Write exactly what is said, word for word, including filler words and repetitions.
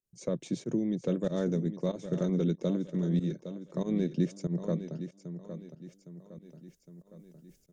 Saab siis ruumi talve aeda või klaas või randale talvitama viia. Kauneid lihtsam kata.